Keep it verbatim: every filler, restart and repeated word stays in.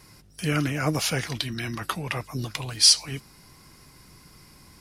The only other faculty member caught up in the police sweep.